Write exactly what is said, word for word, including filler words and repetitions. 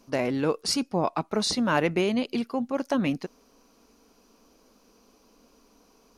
modello si può approssimare bene il comportamento